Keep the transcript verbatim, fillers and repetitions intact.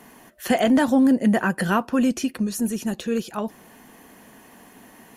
Veränderungen in der Agrarpolitik müssen sich natürlich auch